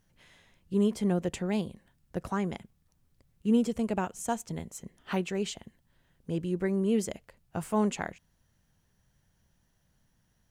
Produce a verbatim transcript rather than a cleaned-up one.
You need to know the terrain, the climate. You need to think about sustenance and hydration. Maybe you bring music, a phone charger.